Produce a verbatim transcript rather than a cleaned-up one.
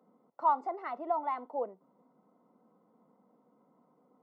ของฉันหายที่โรงแรมคุณ